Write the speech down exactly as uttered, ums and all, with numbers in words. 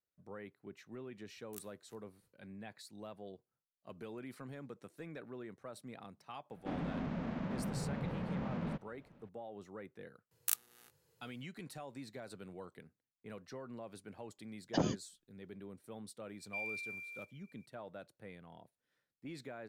break, which really just shows like sort of a next level ability from him. But the thing that really impressed me on top of all that is the second he came out of his break, the ball was right there. I mean, you can tell these guys have been working. You know, Jordan Love has been hosting these guys, and they've been doing film studies and all this different stuff. You can tell that's paying off. These guys